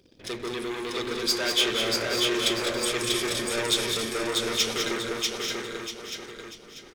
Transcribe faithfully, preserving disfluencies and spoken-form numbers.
I think when you look at the statue, the statue is fifty fifty balls, I think that was much quicker, much quicker, much quicker.